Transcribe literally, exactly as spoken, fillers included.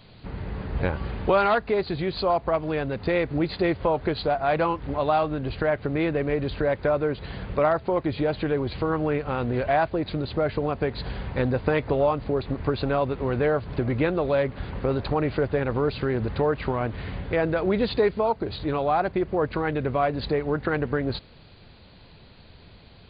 Yeah. Well, in our case, as you saw probably on the tape, we stay focused. I don't allow them to distract from me. They may distract others. But our focus yesterday was firmly on the athletes from the Special Olympics and to thank the law enforcement personnel that were there to begin the leg for the twenty-fifth anniversary of the torch run. And uh, we just stay focused. You know, a lot of people are trying to divide the state. We're trying to bring the